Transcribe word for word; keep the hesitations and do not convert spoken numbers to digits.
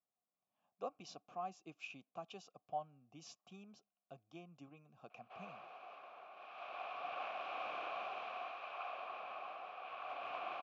Don't be surprised if she touches upon these themes again during her campaign.